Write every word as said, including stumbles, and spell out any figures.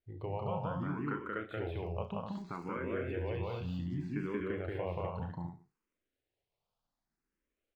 Голова давила, как котел, а потом вставай и одевайся, и с селедкой на фабрику.